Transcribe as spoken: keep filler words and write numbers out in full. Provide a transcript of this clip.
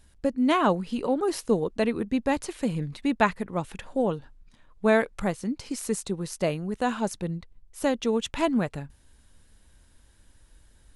But now he almost thought that it would be better for him to be back at Rufford Hall, where at present his sister was staying with her husband, Sir George Penwether.